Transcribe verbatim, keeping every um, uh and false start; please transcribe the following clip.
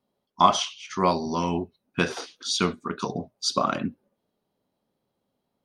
Australopithecircal spine.